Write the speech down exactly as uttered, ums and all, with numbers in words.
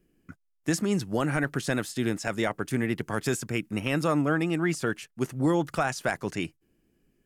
This means one hundred percent of students have the opportunity to participate in hands-on learning and research with world-class faculty.